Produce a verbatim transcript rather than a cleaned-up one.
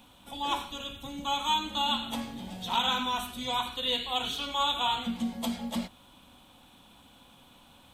Құлақтырып тыңдағанда, жарамас тұяқтырып ыршымаған.